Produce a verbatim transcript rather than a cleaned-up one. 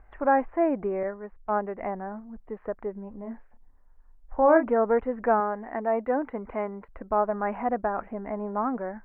"That's what I say, dear," responded Enna, with deceptive meekness. "Poor Gilbert is gone, and I don't intend to bother my head about him any longer.